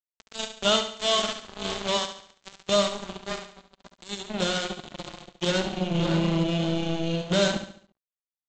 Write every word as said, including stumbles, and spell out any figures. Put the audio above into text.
إلى الجنة